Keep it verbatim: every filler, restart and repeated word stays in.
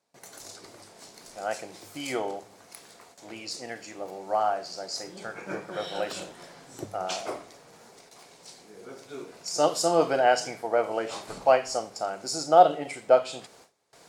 And I can feel Lee's energy level rise as I say turn to the book of Revelation. Uh, yeah, let's do it. Some, some have been asking for Revelation for quite some time. This is not an introduction